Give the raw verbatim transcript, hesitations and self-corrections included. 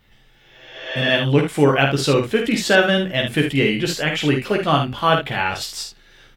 and look for episode fifty-seven and fifty-eight. You just actually click on podcasts